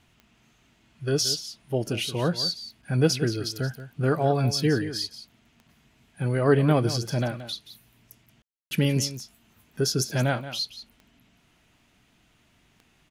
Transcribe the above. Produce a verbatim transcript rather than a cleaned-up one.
this voltage source and this resistor, they're all in series. And we already know this is ten amps, which means this is ten amps.